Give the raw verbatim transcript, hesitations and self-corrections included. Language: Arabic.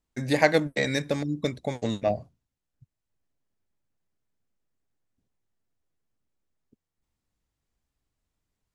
دي حاجة ان انت ممكن تكون مولعة.